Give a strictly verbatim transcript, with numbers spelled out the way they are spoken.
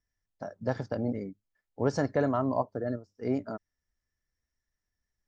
داخل في تامين ايه، ولسه هنتكلم عنه اكتر يعني، بس ايه